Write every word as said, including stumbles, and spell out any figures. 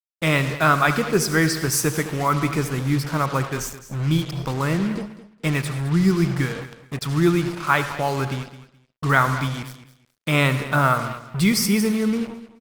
And um, I get this very specific one because they use kind of like this meat blend, and it's really good. It's really high quality ground beef. And um, do you season your meat?